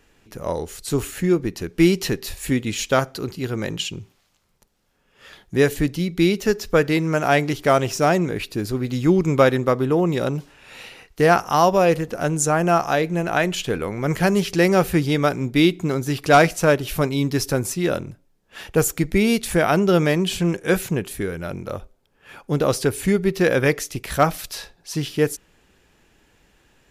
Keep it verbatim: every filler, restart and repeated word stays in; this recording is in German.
auf zur Fürbitte, betet für die Stadt und ihre Menschen. Wer für die betet, bei denen man eigentlich gar nicht sein möchte, so wie die Juden bei den Babyloniern, der arbeitet an seiner eigenen Einstellung. Man kann nicht länger für jemanden beten und sich gleichzeitig von ihm distanzieren. Das Gebet für andere Menschen öffnet füreinander. Und aus der Fürbitte erwächst die Kraft, sich jetzt